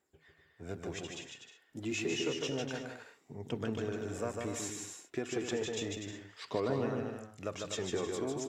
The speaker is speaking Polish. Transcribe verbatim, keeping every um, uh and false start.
wypuścić. Dzisiejszy odcinek to będzie zapis pierwszej części szkolenia dla przedsiębiorców